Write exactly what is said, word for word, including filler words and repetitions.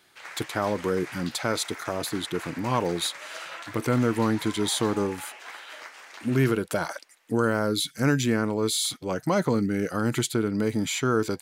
to calibrate and test across these different models, but then they're going to just sort of leave it at that. Whereas energy analysts like Michael and me are interested in making sure that